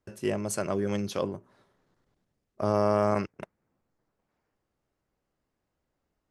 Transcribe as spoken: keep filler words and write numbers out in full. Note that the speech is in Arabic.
ايام مثلا او يومين ان شاء الله. آه